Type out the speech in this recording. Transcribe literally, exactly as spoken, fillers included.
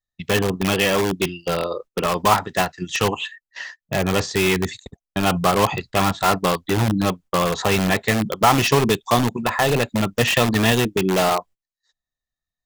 باشغل دماغي قوي بال... بالارباح بتاعه الشغل. انا بس هي دي فكره ان انا بروح الثمان ساعات بقضيهم ان انا بصين مكن، بعمل شغل باتقان وكل حاجه، لكن ما ببقاش شاغل دماغي بال...